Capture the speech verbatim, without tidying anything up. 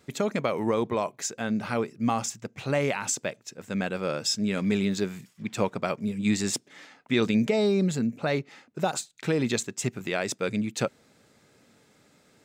We're talking about Roblox and how it mastered the play aspect of the metaverse. And, you know, millions of, we talk about, you know, users building games and play, but that's clearly just the tip of the iceberg. And you touch